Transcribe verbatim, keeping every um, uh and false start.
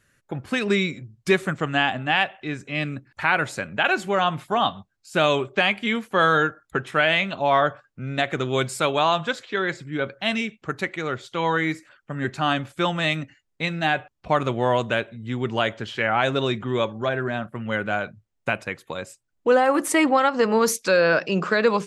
completely different from that, and that is in Paterson. That is where I'm from. So thank you for portraying our neck of the woods so well. I'm just curious if you have any particular stories from your time filming in that part of the world that you would like to share. I literally grew up right around from where that that takes place. Well, I would say one of the most uh, incredible